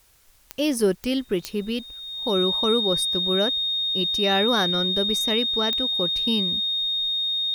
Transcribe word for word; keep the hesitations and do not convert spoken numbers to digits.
এই জটিল পৃথিৱীত সৰু সৰু বস্তুবোৰত এতিয়া আৰু আনন্দ বিচাৰি পোৱাটো কঠিন।